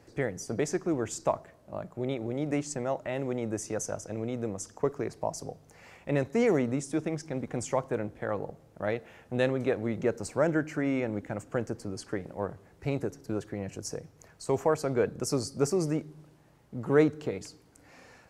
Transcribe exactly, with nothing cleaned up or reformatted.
experience. So basically we're stuck. Like we need, we need the H T M L and we need the C S S, and we need them as quickly as possible. And in theory, these two things can be constructed in parallel, right? And then we get, we get this render tree and we kind of print it to the screen, or paint it to the screen, I should say. So far, so good. This is, this is the great case.